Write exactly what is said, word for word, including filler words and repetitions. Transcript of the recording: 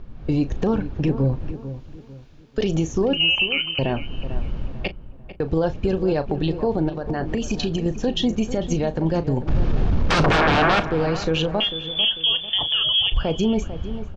Виктор Гюго. Предисловие была впервые опубликована в тысяча девятьсот шестьдесят девятом году. Была еще жива. Необходимость